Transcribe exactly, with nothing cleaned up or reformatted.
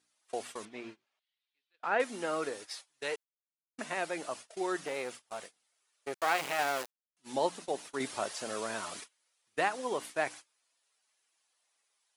for me. I've noticed that I'm having a poor day of putting. If I have multiple three putts in a round, that will affect